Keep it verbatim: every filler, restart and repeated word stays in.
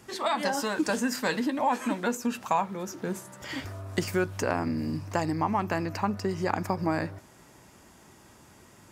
Das, das ist völlig in Ordnung, dass du sprachlos bist. Ich würde ähm, deine Mama und deine Tante hier einfach mal